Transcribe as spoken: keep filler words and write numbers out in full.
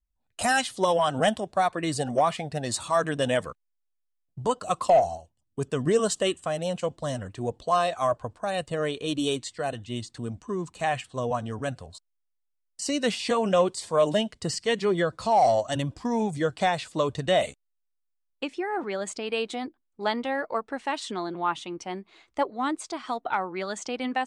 Cash flow on rental properties in Washington is harder than ever. Book a call with the Real Estate Financial Planner to apply our proprietary eighty-eight strategies to improve cash flow on your rentals. See the show notes for a link to schedule your call and improve your cash flow today. If you're a real estate agent, lender, or professional in Washington that wants to help our real estate investors